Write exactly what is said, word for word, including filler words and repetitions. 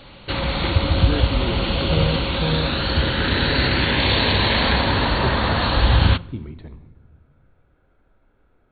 Meeting.